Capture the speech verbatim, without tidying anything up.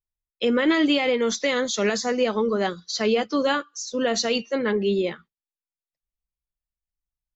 Emanaldiaren ostean solasaldia egongo da, saiatu da zu lasaitzen langilea.